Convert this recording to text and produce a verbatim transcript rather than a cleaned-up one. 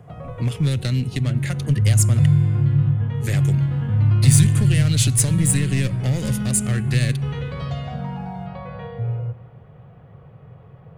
machen wir dann hier mal einen Cut und erstmal Werbung. Die südkoreanische Zombie-Serie All of Us Are Dead